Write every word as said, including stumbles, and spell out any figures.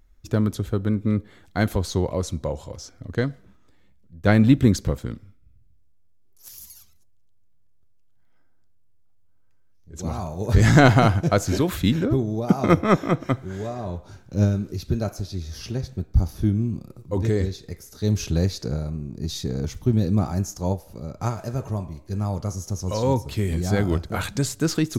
damit zu verbinden, einfach so aus dem Bauch raus, okay? Dein Lieblingsparfüm? Jetzt wow. Ja, hast du so viele? Wow. Wow. Ähm, ich bin tatsächlich schlecht mit Parfüm. Okay. Wirklich extrem schlecht. Ähm, ich äh, sprühe mir immer eins drauf. Äh, ah, Abercrombie. Genau, das ist das, was ich Okay, nutze. Ja, sehr gut. Ach, das, das riecht so